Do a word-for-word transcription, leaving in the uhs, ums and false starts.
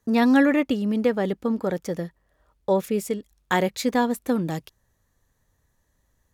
ഞങ്ങളുടെ ടീമിൻറെ വലുപ്പം കുറച്ചത് ഓഫീസിൽ അരക്ഷിതാവസ്ഥ ഉണ്ടാക്കി.